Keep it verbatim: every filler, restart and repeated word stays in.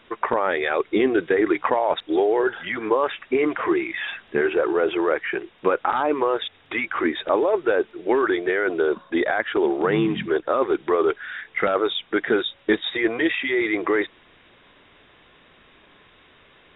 We're crying out in the daily cross, Lord, you must increase. There's that resurrection. But I must decrease. I love that wording there and the, the actual arrangement of it, Brother Travis, because it's the initiating grace.